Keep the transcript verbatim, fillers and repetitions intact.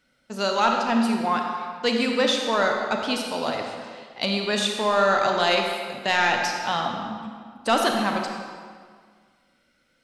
'Cause a lot of times you want like, you wish for a peaceful life, and you wish for a life that, um, doesn't have a t